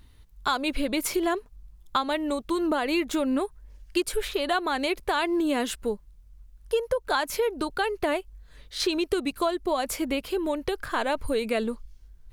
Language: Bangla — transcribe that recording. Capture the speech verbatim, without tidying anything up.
আমি ভেবেছিলাম আমার নতুন বাড়ির জন্য কিছু সেরা মানের তার নিয়ে আসব, কিন্তু কাছের দোকানটায় সীমিত বিকল্প আছে দেখে মনটা খারাপ হয়ে গেল।